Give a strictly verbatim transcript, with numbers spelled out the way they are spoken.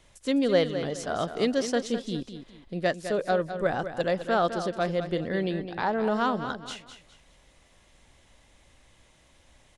stimulated myself into such a heat and got so out of breath that I felt as if I had been earning I don't know how much.